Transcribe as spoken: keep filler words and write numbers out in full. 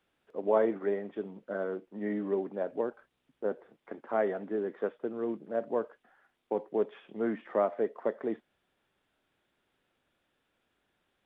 a wide-ranging uh, new road network that can tie into the existing road network, but which moves traffic quickly.